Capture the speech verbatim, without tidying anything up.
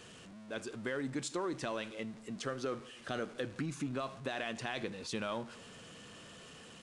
That's a very good storytelling in, in terms of kind of beefing up that antagonist, you know?